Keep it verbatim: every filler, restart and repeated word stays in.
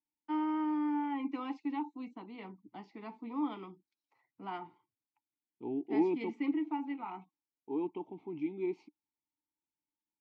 Ah, então acho que eu já fui, sabia? Acho que eu já fui um ano lá. Ou Eu ou acho eu que tô eles sempre fazem lá. ou eu tô confundindo esse